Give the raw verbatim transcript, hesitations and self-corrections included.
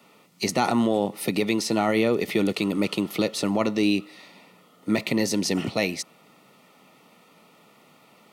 Is that a more forgiving scenario if you're looking at making flips? And what are the mechanisms in place?